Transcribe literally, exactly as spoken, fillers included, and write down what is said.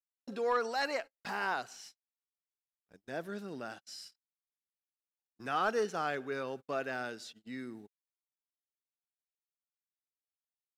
the door, let it pass. But nevertheless, not as I will, but as you.